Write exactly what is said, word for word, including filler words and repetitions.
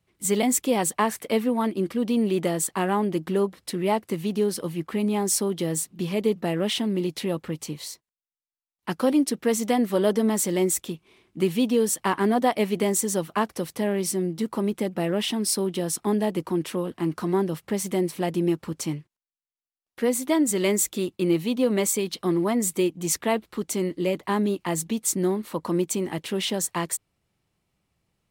Zelensky has asked everyone, including leaders around the globe, to react to videos of Ukrainian soldiers beheaded by Russian military operatives. According to President Volodymyr Zelensky, the videos are another evidences of acts of terrorism due committed by Russian soldiers under the control and command of President Vladimir Putin. President Zelensky, in a video message on Wednesday, described Putin-led army as beats known for committing atrocious acts.